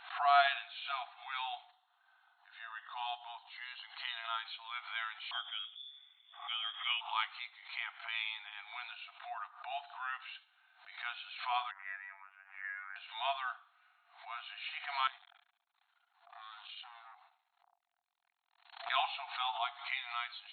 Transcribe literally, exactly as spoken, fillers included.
pride and self-will. If you recall, both Jews and Canaanites lived there in Sargon. Miller felt like he could campaign and win the support of both groups because his father Gideon was a Jew, his mother was a Shechemite. Uh, so he also felt like the Canaanites and